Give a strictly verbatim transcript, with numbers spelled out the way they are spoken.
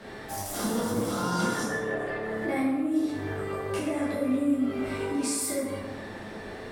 La nuit, au clair de lune, il se